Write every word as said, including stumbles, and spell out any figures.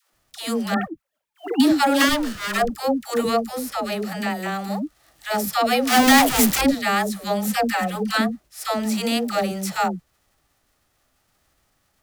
क्युमा यिनीहरूलाई भारतको पूर्वको सबैभन्दा लामो र सबैभन्दा स्थिर राजवंशका रूपमा सम्झिने गरिन्छ।